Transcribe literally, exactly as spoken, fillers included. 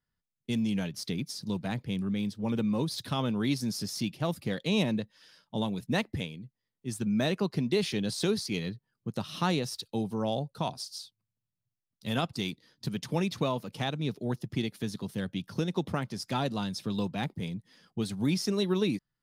In the United States, low back pain remains one of the most common reasons to seek healthcare, and along with neck pain, is the medical condition associated with the highest overall costs. An update to the twenty twelve Academy of Orthopedic Physical Therapy Clinical Practice Guidelines for Low Back Pain was recently released,